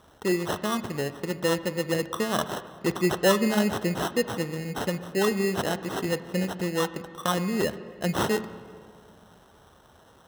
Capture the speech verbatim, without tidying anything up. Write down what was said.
We were sponsored for the birth of the Red Cross, which was organized in Switzerland some four years after she had finished her work at Crimea and